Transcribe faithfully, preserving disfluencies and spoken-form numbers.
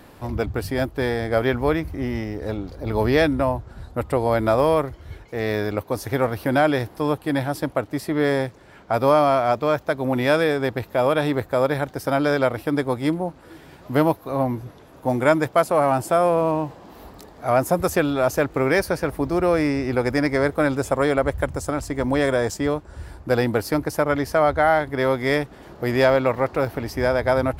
Del presidente Gabriel Boric y el, el gobierno, nuestro gobernador, eh, de los consejeros regionales, todos quienes hacen partícipe a toda, a toda esta comunidad de, de pescadoras y pescadores artesanales de la región de Coquimbo. Vemos con, con grandes pasos avanzados, avanzando hacia el, hacia el progreso, hacia el futuro y, y lo que tiene que ver con el desarrollo de la pesca artesanal, así que muy agradecido de la inversión que se ha realizado acá. Creo que hoy día ver los rostros de felicidad de acá de nuestra